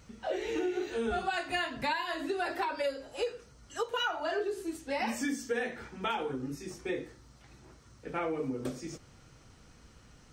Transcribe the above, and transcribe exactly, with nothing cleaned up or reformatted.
Eu vai gangar, eu vai camelo. O pau, eu não suspect. Não suspect, não suspect. É pau, eu não suspect.